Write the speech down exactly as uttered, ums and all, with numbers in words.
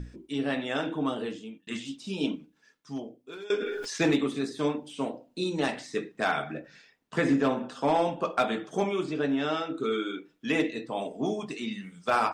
iranien comme un régime légitime. Pour eux, ces négociations sont inacceptables. Président Trump avait promis aux Iraniens que l'aide est en route et il va